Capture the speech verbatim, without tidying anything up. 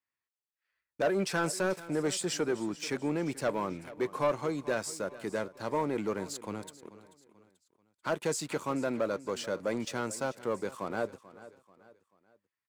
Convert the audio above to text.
در این چند سطر نوشته شده بود چگونه میتوان به کارهایی دست زد که در توان لورنس کنت بود. هر کسی که خواندن بلد باشد و این چند سطر را بخواند،